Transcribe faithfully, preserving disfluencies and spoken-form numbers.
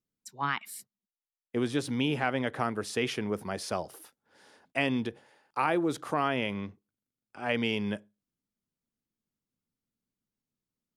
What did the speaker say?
his wife. It was just me having a conversation with myself. And I was crying. I mean,